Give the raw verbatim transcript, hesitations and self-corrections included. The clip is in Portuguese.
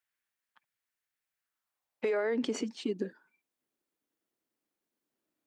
Pior em que sentido?